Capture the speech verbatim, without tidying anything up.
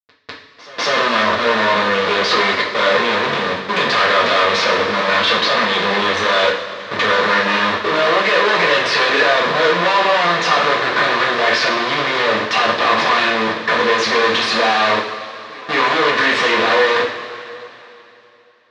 This week, but you know, we can talk about that when we start looking at matchups. I don't even use that drug right now. You know, we'll get, we'll get into it. Uh, while we're on the topic of kind of bring back some U V A talked about playing a couple days ago, just about, you know, really briefly about it.